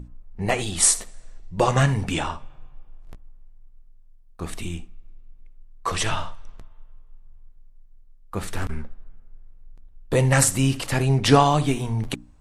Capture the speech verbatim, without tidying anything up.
نه ایست، با من بیا. گفتی کجا؟ گفتم به نزدیکترین جای این